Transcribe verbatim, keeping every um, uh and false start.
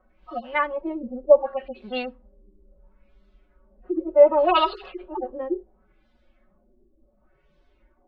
ผลงานนี้ที่ถึงตัวปกติดีคุณจะไปรู้ว่าเราคิดแบบนั้น